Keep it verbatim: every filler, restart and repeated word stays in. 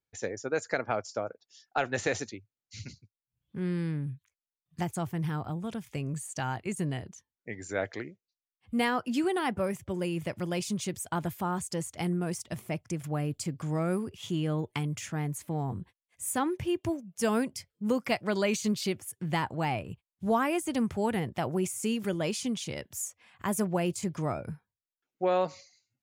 say. So that's kind of how it started, out of necessity. mm, that's often how a lot of things start, isn't it? Exactly. Now, you and I both believe that relationships are the fastest and most effective way to grow, heal, and transform. Some people don't look at relationships that way. Why is it important that we see relationships as a way to grow? Well,